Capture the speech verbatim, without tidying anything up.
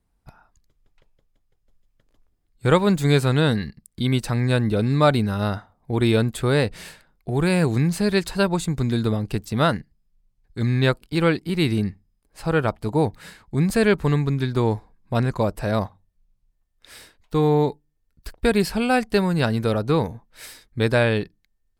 여러분 중에서는 이미 작년 연말이나 올해 연초에 올해의 운세를 찾아보신 분들도 많겠지만 음력 일월 일일인 설을 앞두고 운세를 보는 분들도 많을 것 같아요. 또 특별히 설날 때문이 아니더라도 매달